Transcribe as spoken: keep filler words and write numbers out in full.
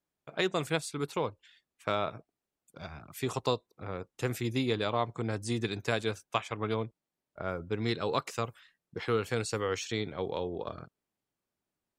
أيضا في نفس البترول، ففي خطط تنفيذية لأرامكو أنها تزيد الإنتاج إلى ستة عشر مليون برميل أو أكثر بحلول ألفين وسبعة وعشرين أو أو